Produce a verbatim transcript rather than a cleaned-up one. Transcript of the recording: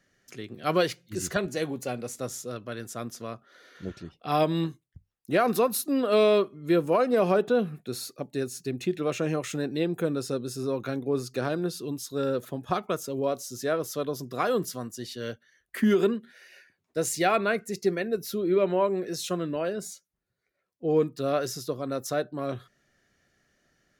legen. Aber ich, es kann sehr gut sein, dass das äh, bei den Suns war. Wirklich. Ähm, ja, ansonsten, äh, wir wollen ja heute, das habt ihr jetzt dem Titel wahrscheinlich auch schon entnehmen können, deshalb ist es auch kein großes Geheimnis, unsere vom Parkplatz Awards des Jahres zwanzig dreiundzwanzig äh, küren. Das Jahr neigt sich dem Ende zu, übermorgen ist schon ein neues. Und da ist es doch an der Zeit, mal